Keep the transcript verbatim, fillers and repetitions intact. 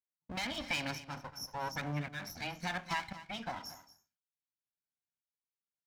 Many famous public schools and universities have a pack of beagles.